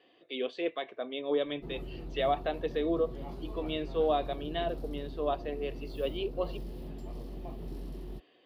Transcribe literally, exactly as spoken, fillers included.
que yo sepa, que también obviamente sea bastante seguro, y comienzo a caminar, comienzo a hacer ejercicio allí, o si